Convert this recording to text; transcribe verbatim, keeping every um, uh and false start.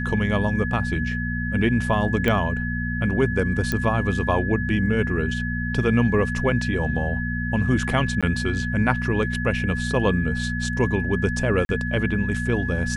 coming along the passage, and in filed the guard, and with them the survivors of our would-be murderers, to the number of twenty or more, on whose countenances a natural expression of sullenness struggled with the terror that evidently filled their